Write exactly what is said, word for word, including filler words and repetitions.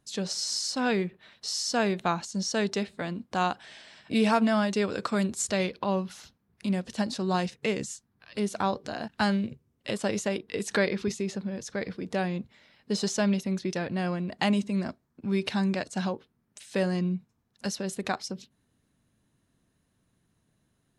just so, so vast and so different that you have no idea what the current state of, you know, potential life is, is out there. And it's like you say, it's great if we see something, it's great if we don't. There's just so many things we don't know, and anything that we can get to help fill in, I suppose, the gaps of